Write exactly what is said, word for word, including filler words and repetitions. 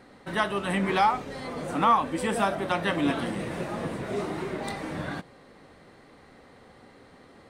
दर्जा जो नहीं मिला है ना, विशेष राज्य का दर्जा मिलना चाहिए।